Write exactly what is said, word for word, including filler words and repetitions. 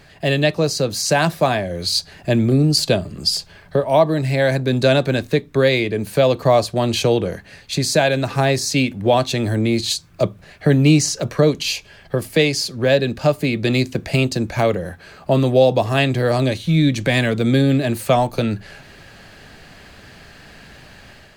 and a necklace of sapphires and moonstones. Her auburn hair had been done up in a thick braid and fell across one shoulder. She sat in the high seat watching her niece, uh, her niece approach, her face red and puffy beneath the paint and powder. On the wall behind her hung a huge banner, the moon and falcon